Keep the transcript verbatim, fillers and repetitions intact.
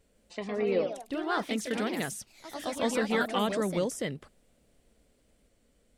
How are you? Doing well. Thanks for joining us. Also here, Audra Wilson.